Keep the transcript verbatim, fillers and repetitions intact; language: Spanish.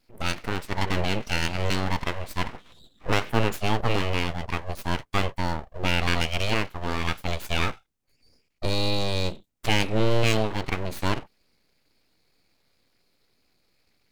Afortunadamente, el neurotransmisor más conocido como el neurotransmisor tanto de la alegría como de la felicidad, y que un neurotransmisor